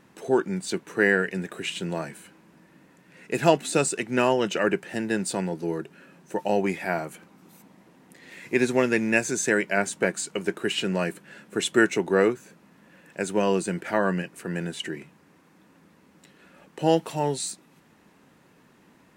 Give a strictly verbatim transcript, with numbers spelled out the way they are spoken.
importance of prayer in the Christian life. It helps us acknowledge our dependence on the Lord for all we have. It is one of the necessary aspects of the Christian life for spiritual growth, as well as empowerment for ministry. Paul calls